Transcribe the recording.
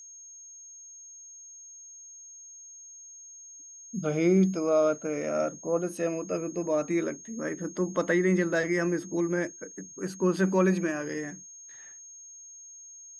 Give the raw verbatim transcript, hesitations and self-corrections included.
भाई तो बात है यार, कॉलेज सेम होता फिर तो बात ही लगती भाई, फिर तो पता ही नहीं चलता है कि हम स्कूल में, स्कूल से कॉलेज में आ गए हैं।